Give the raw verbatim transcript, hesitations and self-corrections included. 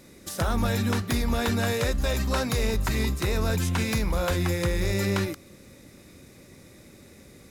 Самой любимой на этой планете девочки моей.